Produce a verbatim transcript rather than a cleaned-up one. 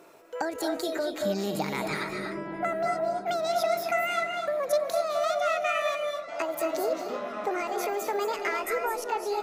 और चिंकी को खेलने जाना था। मम्मी मेरे शूज कहाँ हैं? मुझे खेलने जाना है। अरे चिंकी तुम्हारे शूज तो मैंने आज ही वॉश कर दिए।